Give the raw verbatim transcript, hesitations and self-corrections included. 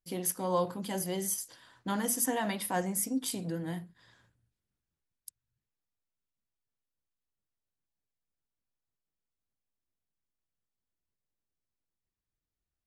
que eles colocam que às vezes não necessariamente fazem sentido, né?